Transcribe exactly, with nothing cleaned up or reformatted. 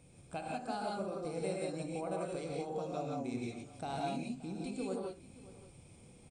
కట్న కానుకలు తేలేదని కోడలిపై కోపంగా ఉండేది. కానీ ఇంటికి